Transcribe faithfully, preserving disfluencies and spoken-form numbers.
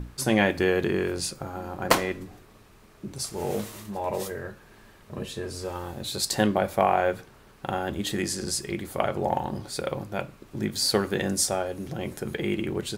First thing I did is uh, I made this little model here, which is uh, it's just ten by five, uh, and each of these is eighty-five long, so that leaves sort of the inside length of eighty, which is